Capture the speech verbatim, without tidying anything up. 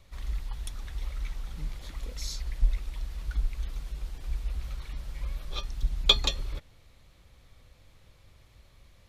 Keep this.